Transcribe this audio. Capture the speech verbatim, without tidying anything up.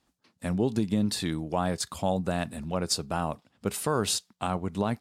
And we'll dig into why it's called that and what it's about. But first, I would like